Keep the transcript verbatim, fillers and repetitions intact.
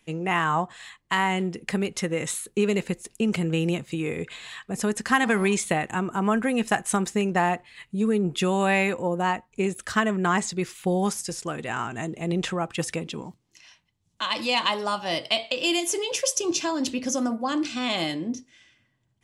now and commit to this, even if it's inconvenient for you. So it's a kind of a reset. I'm, I'm wondering if that's something that you enjoy or that is kind of nice to be forced to slow down and, and interrupt your schedule. Uh, yeah, I love it. It, it. It's an interesting challenge because on the one hand,